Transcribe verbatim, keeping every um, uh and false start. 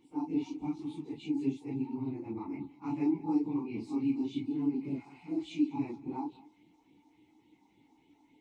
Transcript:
State și patru sute cincizeci de milioane de oameni. Avem o economie solidă și dinamică, și aer curat,